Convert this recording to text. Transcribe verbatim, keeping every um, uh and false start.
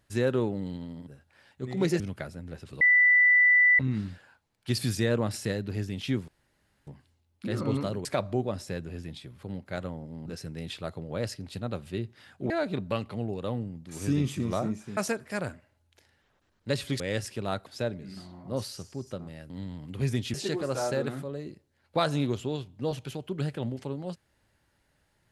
fizeram um... Eu comecei a no caso, né? Hum. Que eles fizeram a série do Resident Evil. Eles postaram, acabou com a série do Resident Evil. Foi um cara, um descendente lá como o Wes, que não tinha nada a ver. O é aquele bancão lourão do sim, Resident Evil sim, lá. Sim, sim. A série, cara, Netflix, o Wes lá, sério mesmo. Nossa, Nossa puta merda. Hum, do Resident Evil, tinha aquela série, né? Eu falei... Quase ninguém gostou. Nossa, o pessoal tudo reclamou. Falou, nossa...